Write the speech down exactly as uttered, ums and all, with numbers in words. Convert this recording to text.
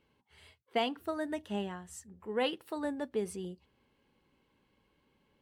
Thankful in the chaos, grateful in the busy,